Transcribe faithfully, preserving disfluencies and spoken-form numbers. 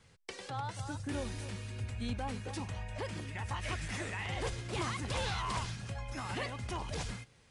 ファーストクローズディバイド。逃がさせてくらえ。まずい。あれよっと。